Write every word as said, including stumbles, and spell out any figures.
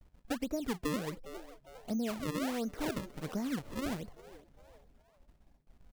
had begun to build, and they were holding their own target for the ground forward.